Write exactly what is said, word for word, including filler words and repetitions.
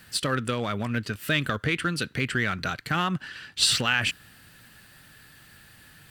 Started, though, I wanted to thank our patrons at patreon.com slash